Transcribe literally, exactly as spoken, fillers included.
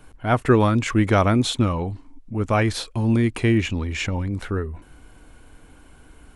After lunch, we got on snow, with ice only occasionally showing through.